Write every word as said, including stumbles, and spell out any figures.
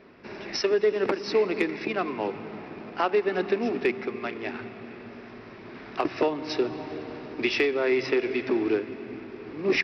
Si vedevano persone che fino a mo' avevano tenuto e che mangiare. Alfonso diceva ai servitori: